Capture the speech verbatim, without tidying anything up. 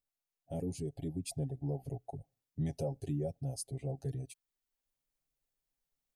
Оружие привычно легло в руку. Металл приятно остужал горячим.